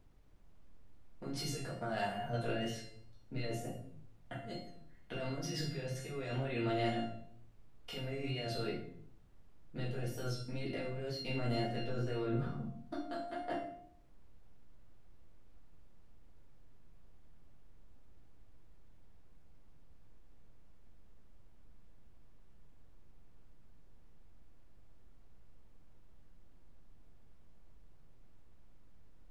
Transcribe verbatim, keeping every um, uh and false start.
Un chiste como ah, otra vez. Mira este. Ramón, si supieras que voy a morir mañana, ¿qué me dirías hoy? ¿Me prestas mil euros y mañana te los devuelvo?